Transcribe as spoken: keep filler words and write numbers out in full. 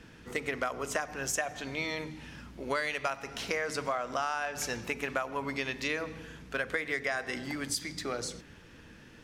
Thinking about what's happening this afternoon, worrying about the cares of our lives and thinking about what we're going to do. But I pray, dear God, that you would speak to us